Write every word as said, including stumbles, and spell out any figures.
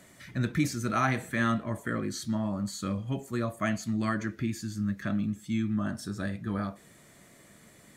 And the pieces that I have found are fairly small, and so hopefully I'll find some larger pieces in the coming few months as I go out.